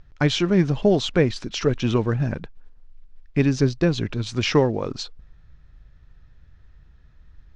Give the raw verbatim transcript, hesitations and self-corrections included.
I survey the whole space that stretches overhead. It is as desert as the shore was.